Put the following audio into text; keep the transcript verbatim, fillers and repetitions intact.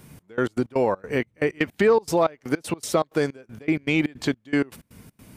There's the door. It, it feels like this was something that they needed to do